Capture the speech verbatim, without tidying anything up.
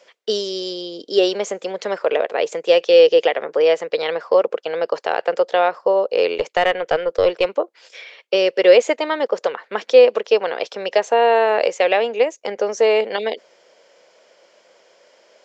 Y, y ahí me sentí mucho mejor, la verdad, y sentía que, que, claro, me podía desempeñar mejor porque no me costaba tanto trabajo el estar anotando todo el tiempo. Eh, pero ese tema me costó más, más que, porque, bueno, es que en mi casa eh, se hablaba inglés, entonces no me,